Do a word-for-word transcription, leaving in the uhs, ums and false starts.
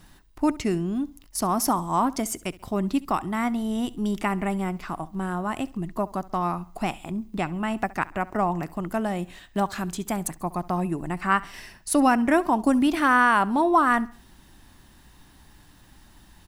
พูดถึงสสเจ็ดสิบเอ็ดคนที่ก่อนหน้านี้มีการรายงานข่าวออกมาว่าเอ๊ะเหมือนกกต.แขวนยังไม่ประกาศรับรองหลายคนก็เลยรอคำชี้แจงจากกกต.อยู่นะคะส่วนเรื่องของคุณพิธาเมื่อวาน